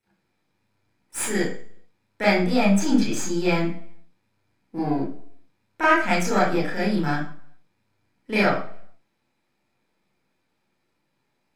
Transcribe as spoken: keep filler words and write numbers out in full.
四、本店禁止吸烟。五、吧台座也可以吗？六、